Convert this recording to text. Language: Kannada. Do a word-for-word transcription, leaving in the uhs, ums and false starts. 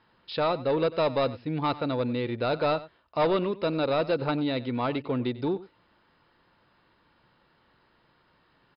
ಶಾ ದೌಲತಾಬಾದ್ ಸಿಂಹಾಸನವನ್ನೇರಿದಾಗ ಅವನು ತನ್ನ ರಾಜಧಾನಿಯಾಗಿ ಮಾಡಿಕೊಂಡಿದ್ದು